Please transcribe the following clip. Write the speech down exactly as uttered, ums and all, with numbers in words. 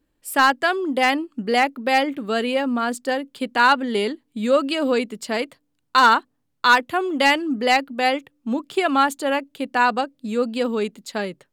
सातम डैन black belt वरीय master खिताब लेल योग्य होइत छथि आ आठम डैन ब्लैक बेल्ट मुख्य मास्टरक खिताबक योग्य होइत छथि।